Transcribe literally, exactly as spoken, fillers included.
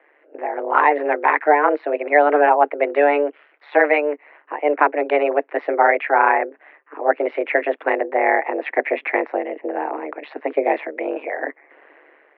their lives and their background, so we can hear a little bit about what they've been doing, serving uh, in Papua New Guinea with the Simbari tribe, uh, working to see churches planted there, and the scriptures translated into that language. So thank you guys for being here.